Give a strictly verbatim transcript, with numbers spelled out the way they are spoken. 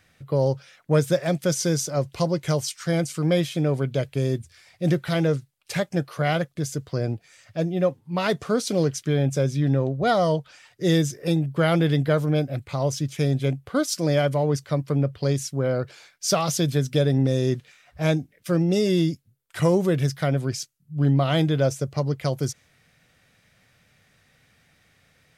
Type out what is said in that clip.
was the emphasis of public health's transformation over decades into kind of technocratic discipline. And, you know, my personal experience, as you know well, is in, grounded in government and policy change. And personally, I've always come from the place where sausage is getting made. And for me, COVID has kind of re- reminded us that public health is